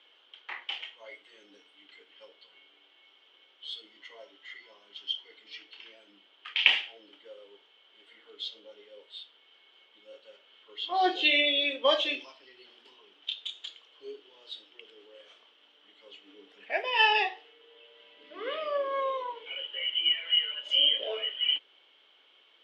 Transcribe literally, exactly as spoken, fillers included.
right then that you could help them. So you try to triage as quick as you can on the go. If you heard somebody else, you let that person Mochi, Mochi. Locking it in your mind who it was and where they were at, because we will be. Come on.